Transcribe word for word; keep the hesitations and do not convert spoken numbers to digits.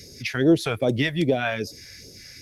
triggers. So if I give you guys